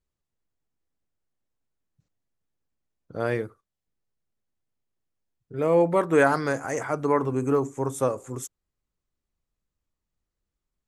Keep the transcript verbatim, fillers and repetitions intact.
ايوه. لو برضو يا عم اي حد برضو بيجيله فرصة فرصة